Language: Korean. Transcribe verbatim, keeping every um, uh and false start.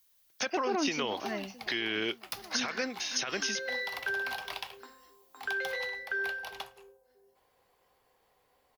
페퍼론치노. 네. 그 작은 작은 치즈.